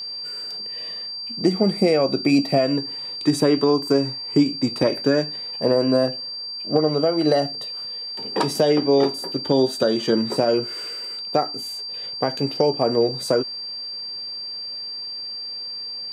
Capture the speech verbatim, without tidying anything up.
This one here, the B ten, disables the heat detector, and then the one on the very left disables the pull station. So that's my control panel. So